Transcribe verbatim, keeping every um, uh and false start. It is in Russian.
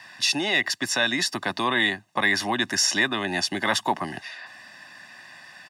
Точнее, к специалисту, который производит исследования с микроскопами.